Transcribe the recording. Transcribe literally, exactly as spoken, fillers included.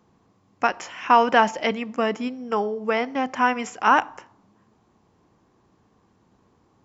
But how does anybody know when their time is up?